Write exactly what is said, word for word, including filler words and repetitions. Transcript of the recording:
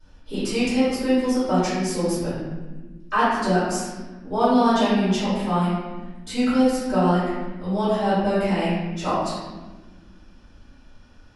Heat two tablespoonfuls of butter in a saucepan. Add the ducks, one large onion chopped fine, two cloves of garlic and one herb bouquet chopped.